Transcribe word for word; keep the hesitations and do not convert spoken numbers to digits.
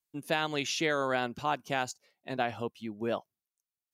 and family share around podcast, and I hope you will.